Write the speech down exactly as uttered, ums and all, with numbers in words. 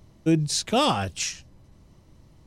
good scotch.